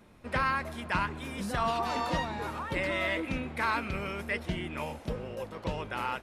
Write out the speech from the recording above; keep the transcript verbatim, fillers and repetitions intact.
ガキ大将天下無敵の男だ